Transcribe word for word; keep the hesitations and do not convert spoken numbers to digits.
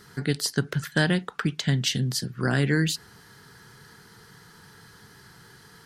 targets the pathetic pretensions of writers